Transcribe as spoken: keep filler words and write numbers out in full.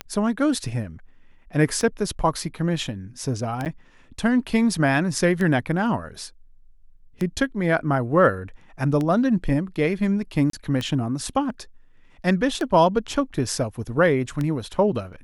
So I goes to him, and accept this poxy commission, says I. Turn king's man and save your neck and ours. He took me at my word, and the London pimp gave him the king's commission on the spot. And Bishop all but choked hisself with rage when he was told of it.